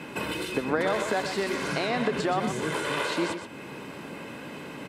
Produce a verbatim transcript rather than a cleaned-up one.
The rail section and the jumps, she's